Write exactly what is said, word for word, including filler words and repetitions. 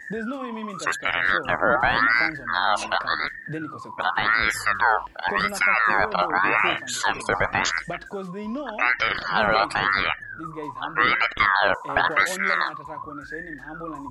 There's no way mimi nitachukua show na fans wanaona then iko sawa because but because they know these guys humble eh, kwa online atataka kuonesha ni humble na